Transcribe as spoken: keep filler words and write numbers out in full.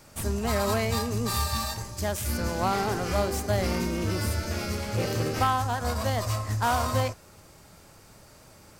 Just one of those things. If we thought of it, of the